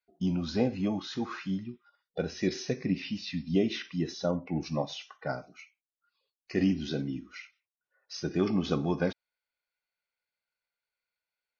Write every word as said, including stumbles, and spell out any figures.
e nos enviou o seu Filho para ser sacrifício de expiação pelos nossos pecados. Queridos amigos, se Deus nos amou desta